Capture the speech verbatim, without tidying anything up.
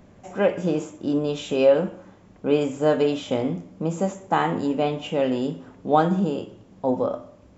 After his initial reservation, Missus Tan eventually won he over